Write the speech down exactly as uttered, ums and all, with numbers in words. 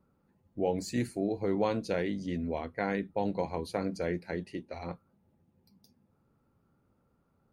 黃師傅去灣仔賢華街幫個後生仔睇跌打